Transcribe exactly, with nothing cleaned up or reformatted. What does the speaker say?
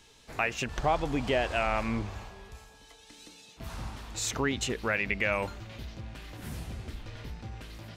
I should probably get um, Screech ready to go.